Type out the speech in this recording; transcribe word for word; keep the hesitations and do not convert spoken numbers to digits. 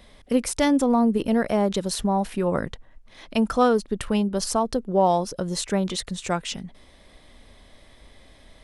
It extends along the inner edge of a small fjord, enclosed between basaltic walls of the strangest construction.